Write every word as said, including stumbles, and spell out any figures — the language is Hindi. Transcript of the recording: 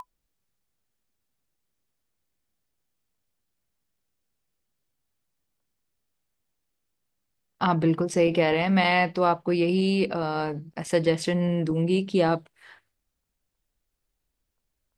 आप बिल्कुल सही कह रहे हैं। मैं तो आपको यही सजेशन दूंगी कि आप